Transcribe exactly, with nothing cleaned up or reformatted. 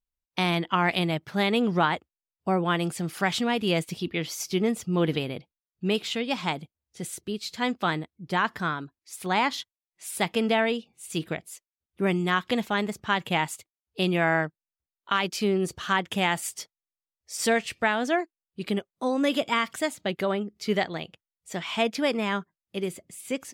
and are in a planning rut or wanting some fresh new ideas to keep your students motivated, make sure you head to speechtimefun.com slash secondary secrets. You are not going to find this podcast in your iTunes podcast search browser. You can only get access by going to that link. So head to it now. It is six